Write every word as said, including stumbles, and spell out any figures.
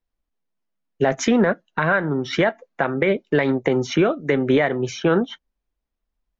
La Xina ha anunciat també la intenció d'enviar missions